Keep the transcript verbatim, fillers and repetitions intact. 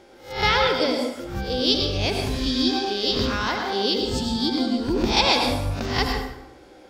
Asparagus. A S P A R A G U S.